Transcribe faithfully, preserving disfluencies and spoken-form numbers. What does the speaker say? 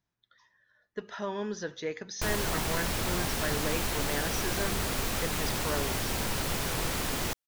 The poems of Jacobsen are more influenced by late Romanticism than his prose.